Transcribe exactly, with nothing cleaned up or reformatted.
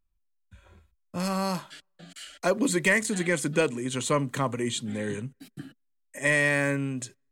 Uh, it was the Gangsters Against the Dudleys, or some combination therein. And